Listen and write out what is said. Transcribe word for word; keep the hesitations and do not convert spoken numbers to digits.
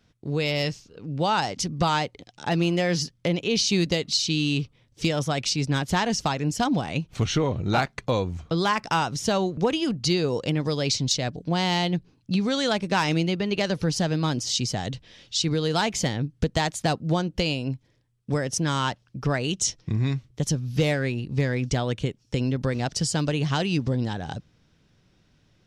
with what, but I mean, there's an issue that she feels like she's not satisfied in some way. For sure. Lack of. Lack of. So what do you do in a relationship when you really like a guy? I mean, they've been together for seven months, she said. She really likes him, but that's that one thing where it's not great. Mm-hmm. That's a very, very delicate thing to bring up to somebody. How do you bring that up?